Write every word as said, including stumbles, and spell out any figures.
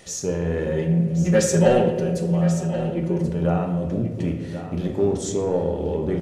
Diverse volte, insomma, ricorderanno tutti il ricorso del